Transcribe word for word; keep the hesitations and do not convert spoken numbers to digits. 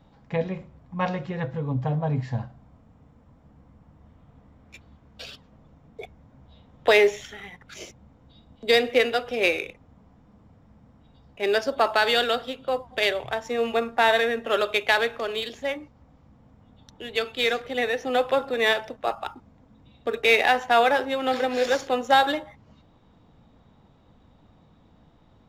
¿Qué le, más le quieres preguntar, Marixa? Pues yo entiendo que, que no es su papá biológico, pero ha sido un buen padre dentro de lo que cabe con Ilse. Yo quiero que le des una oportunidad a tu papá, porque hasta ahora ha sido un hombre muy responsable.